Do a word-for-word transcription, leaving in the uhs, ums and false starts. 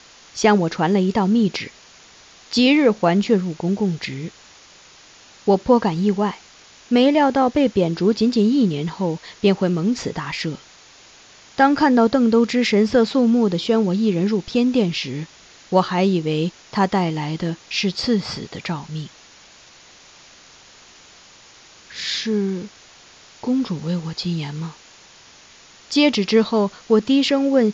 向我传了一道密旨，即日还却入宫供职。我颇感意外，没料到被贬逐仅仅一年后便会蒙此大赦。当看到邓都之神色肃穆地宣我一人入偏殿时，我还以为他带来的是赐死的诏命。是公主为我进言吗？接旨之后，我低声问